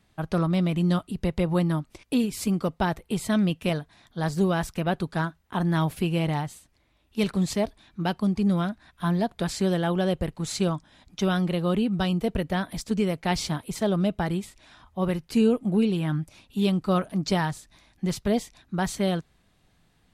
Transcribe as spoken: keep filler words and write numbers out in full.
Bartolomé Merino i Pepe Bueno, i Sincopat i Sant Miquel, les dues que va tocar Arnau Figueras. I el concert va continuar amb l'actuació de l'aula de percussió. Joan Gregori va interpretar Estudi de Caixa i Salomé París, Overture William i Encore Jazz. Després va ser el